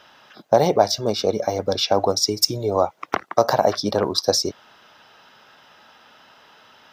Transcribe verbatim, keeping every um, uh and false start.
rai ɓaci mai shari'a ya bar shagon sai tsinewa bakar akidar ustaz